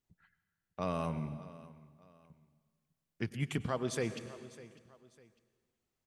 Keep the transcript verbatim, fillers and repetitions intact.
Um, if you could probably say